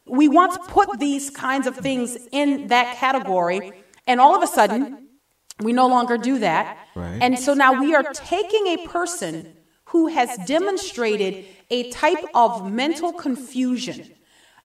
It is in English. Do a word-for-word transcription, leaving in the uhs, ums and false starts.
we once put these kinds of things in that category, and all of a sudden, we no longer do that. Right. And so now we are taking a person who has demonstrated a type of mental confusion